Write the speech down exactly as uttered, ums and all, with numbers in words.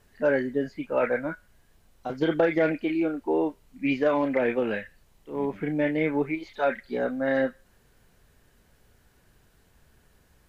का residency card है ना, अजरबैजान के लिए उनको वीज़ा ऑन अराइवल है, तो फिर मैंने वही स्टार्ट किया। मैं